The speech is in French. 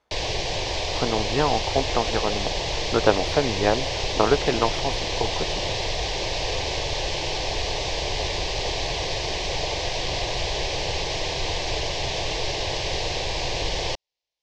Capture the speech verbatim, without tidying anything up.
Prenons bien en compte l'environnement, notamment familial, dans lequel l'enfant vit au quotidien.